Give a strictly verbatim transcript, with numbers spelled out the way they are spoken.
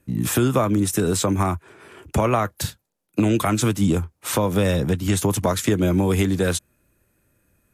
Fødevareministeriet, som har pålagt nogle grænseværdier for, hvad, hvad de her store tobaksfirmaer må hælde i deres